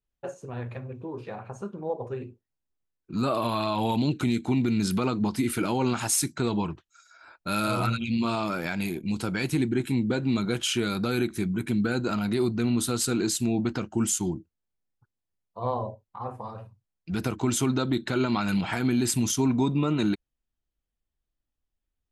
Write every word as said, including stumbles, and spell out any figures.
بس ما كملتوش يعني، حسيت ان هو بطيء. لا آه، هو ممكن يكون بالنسبه لك بطيء في الاول، انا حسيت كده برضه. آه انا اه. لما يعني متابعتي لبريكنج باد ما جاتش دايركت في بريكنج باد، انا جه قدامي مسلسل اسمه بيتر كول سول. اه عارفه عارفه. بيتر كول سول ده بيتكلم عن المحامي اللي اسمه سول جودمان، اللي